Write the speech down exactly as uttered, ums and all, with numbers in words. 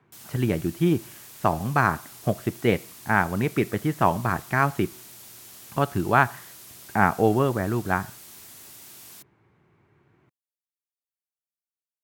เฉลี่ยอยู่ที่สองบาทหกสิบเจ็ดอ่าวันนี้ปิดไปที่สองบาทเก้าสิบก็ถือว่าอ่า over value ละ